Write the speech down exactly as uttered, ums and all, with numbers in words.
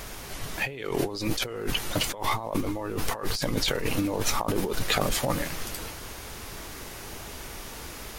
Hale was interred at Valhalla Memorial Park Cemetery in North Hollywood, California.